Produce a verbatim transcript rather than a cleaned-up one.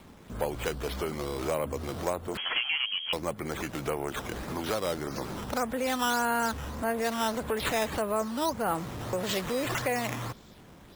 Получать достойную заработную плату. Должна приносить удовольствие. Ну, за граждан. Проблема, наверное, заключается во многом в житейской.